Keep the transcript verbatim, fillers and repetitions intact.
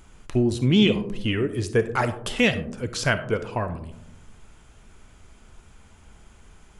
pulls me up here is that I can't accept that harmony.